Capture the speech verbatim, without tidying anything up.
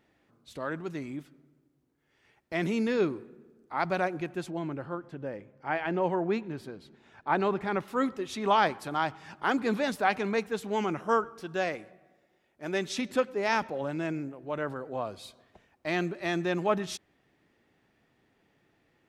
Started with Eve. And he knew, I bet I can get this woman to hurt today. I, I know her weaknesses. I know the kind of fruit that she likes. And I, I'm convinced I can make this woman hurt today. And then she took the apple, and then whatever it was. And, and then what did she